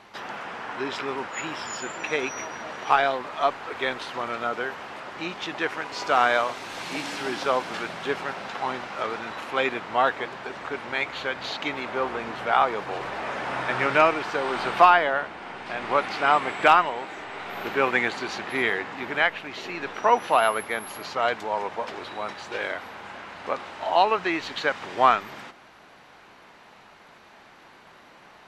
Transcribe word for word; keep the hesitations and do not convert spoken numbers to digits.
These little pieces of cake piled up against one another, each a different style, each the result of a different point of an inflated market that could make such skinny buildings valuable. And you'll notice there was a fire, and what's now McDonald's, the building has disappeared. You can actually see the profile against the sidewall of what was once there. But all of these except one